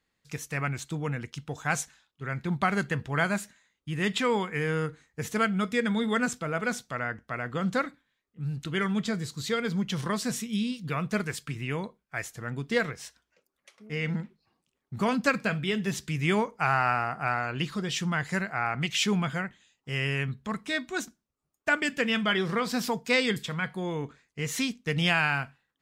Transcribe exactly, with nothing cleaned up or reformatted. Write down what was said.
que Esteban estuvo en el equipo Haas durante un par de temporadas. Y de hecho, eh, Esteban no tiene muy buenas palabras para, para Gunther. Tuvieron muchas discusiones, muchos roces y Gunther despidió a Esteban Gutiérrez. Eh, Gunther también despidió al hijo de Schumacher, a Mick Schumacher, eh, porque pues también tenían varios roces. Ok, el chamaco eh, sí tenía